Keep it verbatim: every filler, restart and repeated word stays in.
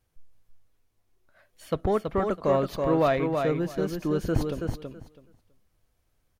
Support protocols provide services to a system.